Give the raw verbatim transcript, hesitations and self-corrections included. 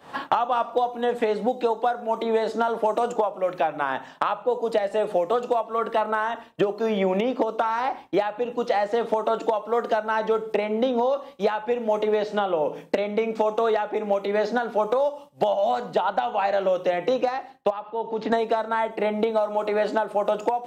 अब आपको अपने फेसबुक के ऊपर मोटिवेशनल फोटोज को अपलोड करना है। आपको कुछ ऐसे फोटोज को अपलोड करना है जो कि यूनिक होता है, या फिर कुछ ऐसे फोटोज को अपलोड करना है जो ट्रेंडिंग हो या फिर मोटिवेशनल हो। ट्रेंडिंग फोटो या फिर मोटिवेशनल फोटो बहुत ज्यादा वायरल होते हैं, ठीक है। तो आपको कुछ नहीं करना है, ट्रेंडिंग और मोटिवेशनल फोटोज को